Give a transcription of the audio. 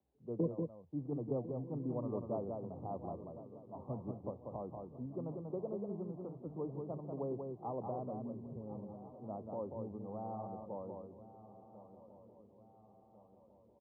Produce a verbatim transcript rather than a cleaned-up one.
They're gonna, he's gonna get, he's gonna be one of those guys that's gonna have like a hundred plus targets. He's gonna, they're gonna use him in certain situations, kind of the way Alabama used him, you know, as far as moving around, as far as